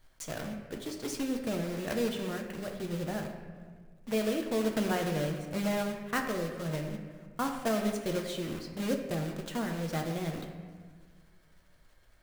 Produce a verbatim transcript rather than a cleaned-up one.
So, but just as he was going, the others remarked what he was about. They laid hold of him by the legs, and now, happily for him, off fell his fatal shoes, and with them the charm was at an end.